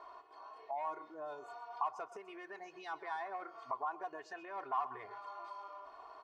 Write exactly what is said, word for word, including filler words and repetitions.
और आप सबसे निवेदन है कि यहाँ पे आए और भगवान का दर्शन लें और लाभ लें।